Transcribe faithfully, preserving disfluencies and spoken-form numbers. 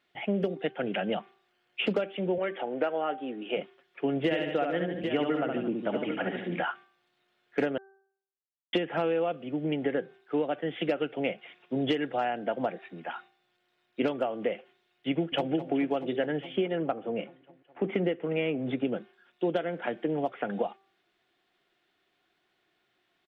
행동 패턴이라며 추가 침공을 정당화하기 위해 존재하지도 않는 위협을 만들고 있다고 비판했습니다. 그러면 국제사회와 미국민들은 그와 같은 시각을 통해 문제를 봐야 한다고 말했습니다. 이런 가운데 미국 정부 고위 관계자는 씨엔엔 방송에 푸틴 대통령의 움직임은 또 다른 갈등 확산과